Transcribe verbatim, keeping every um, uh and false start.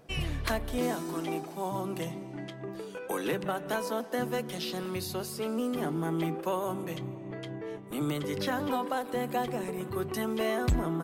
Haki yako ni kuonge. Ule bata zote vacation misosi ni nyama mipombe. Nimejichanga upate kagari kutembea mama.